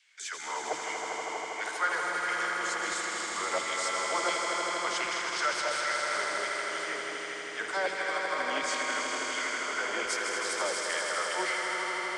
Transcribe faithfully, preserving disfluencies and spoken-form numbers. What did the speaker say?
Яка нанесена в продавец